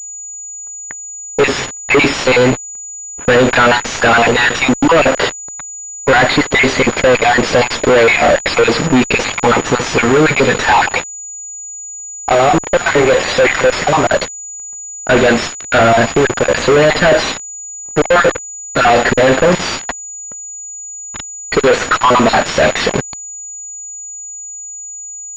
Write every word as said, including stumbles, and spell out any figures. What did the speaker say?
It's facing Frank Einstein. As you look, we're actually facing Frank Einstein's gray arc, so his weakest point. So this is a really good attack. Um, I'm trying to get straight to this helmet against uh, Thunder. So we're going to attach four uh, command points to this combat section.